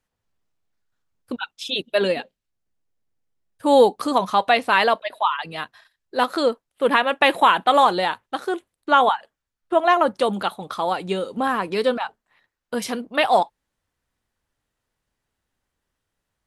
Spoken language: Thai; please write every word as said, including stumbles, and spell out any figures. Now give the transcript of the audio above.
คือแบบฉีกไปเลยอะ ถูกคือของเขาไปซ้ายเราไปขวาอย่างเงี้ยแล้วคือสุดท้ายมันไปขวาตลอดเลยอะแล้วคือเราอะช่วงแรกเราจมกับของเขาอะเยอะมากเยอะจนแบบเออฉันไม่ออก